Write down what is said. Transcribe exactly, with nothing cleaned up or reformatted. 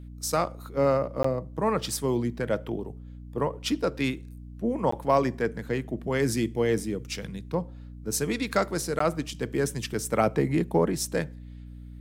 sa, uh, uh, pronaći svoju literaturu, pro, čitati puno kvalitetne haiku poezije i poezije općenito, da se vidi kakve se različite pjesničke strategije koriste,